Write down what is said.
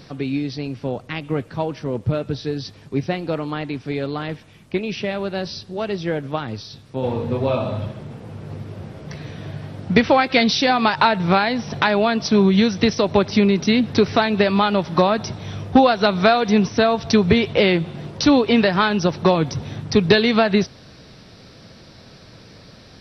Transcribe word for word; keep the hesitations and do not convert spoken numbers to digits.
I'll be using for agricultural purposes. We thank God Almighty for your life. Can you share with us, what is your advice for the world? Before I can share my advice, I want to use this opportunity to thank the man of God who has availed himself to be a tool in the hands of God to deliver this